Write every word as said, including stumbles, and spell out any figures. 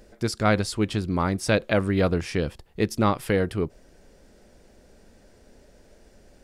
this guy to switch his mindset every other shift. It's not fair to a